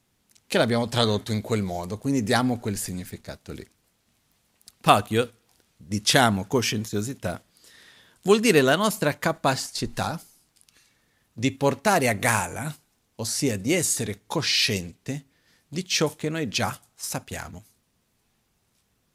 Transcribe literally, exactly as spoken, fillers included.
che l'abbiamo tradotto in quel modo, quindi diamo quel significato lì. Pakyo, diciamo coscienziosità, vuol dire la nostra capacità di portare a gala, ossia di essere cosciente di ciò che noi già sappiamo.